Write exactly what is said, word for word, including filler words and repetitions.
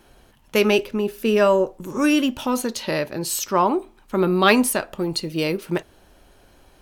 They make me feel really positive and strong from a mindset point of view. From